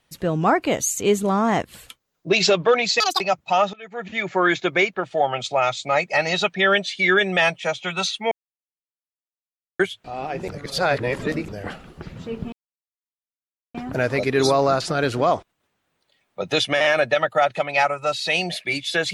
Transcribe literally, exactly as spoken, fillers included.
Bill Marcus is live. Lisa, Bernie Sanders getting a positive review for his debate performance last night and his appearance here in Manchester this morning. Uh, I think I could side Nate there. And I think he did well last night as well. But this man, a Democrat coming out of the same speech, says he